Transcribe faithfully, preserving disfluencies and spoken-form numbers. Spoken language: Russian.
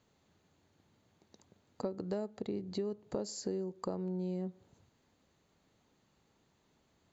когда придет посылка мне